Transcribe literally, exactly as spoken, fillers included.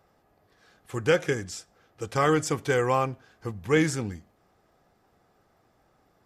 For decades, the tyrants of Tehran have brazenly